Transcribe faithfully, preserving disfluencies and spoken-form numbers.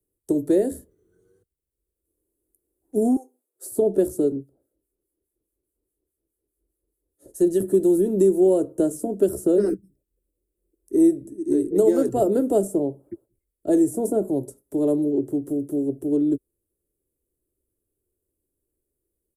ton père ou cent personnes. Ça veut dire que dans une des voies, tu as cent personnes. Et, et non, Regarde. même pas, même pas cent. Allez, cent cinquante pour l'amour, pour, pour, pour, pour le